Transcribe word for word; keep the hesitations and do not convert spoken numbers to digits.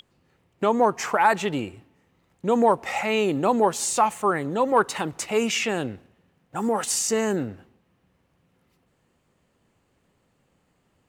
No more tragedy, no more pain, no more suffering, no more temptation, no more sin.